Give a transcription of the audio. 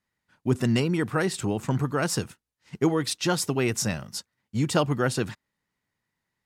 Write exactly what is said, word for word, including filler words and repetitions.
with the Name Your Price tool from Progressive. It works just the way it sounds. You tell Progressive